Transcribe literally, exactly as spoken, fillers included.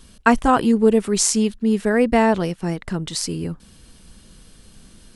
I thought you would have received me very badly if I had come to see you.